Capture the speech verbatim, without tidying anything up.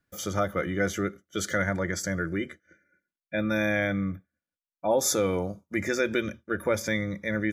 to talk about. You guys just kind of had like a standard week. And then also, because I'd been requesting interviews